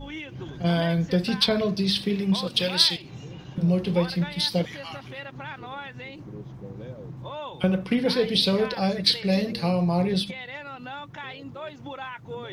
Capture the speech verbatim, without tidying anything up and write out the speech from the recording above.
and that he channeled these feelings of jealousy to motivate him to study hard. In a previous episode, I explained how Marius